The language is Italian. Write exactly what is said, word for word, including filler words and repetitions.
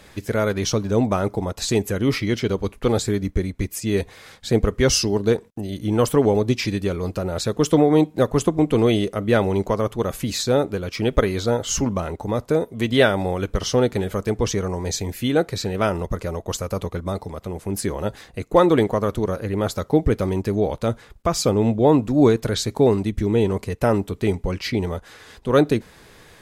tirare dei soldi da un bancomat senza riuscirci, e dopo tutta una serie di peripezie sempre più assurde il nostro uomo decide di allontanarsi. A questo momento, a questo punto noi abbiamo un'inquadratura fissa della cinepresa sul bancomat, vediamo le persone che nel frattempo si erano messe in fila, che se ne vanno perché hanno constatato che il bancomat non funziona, e quando l'inquadratura è rimasta completamente vuota passano un buon due tre secondi più o meno, che è tanto tempo al cinema, durante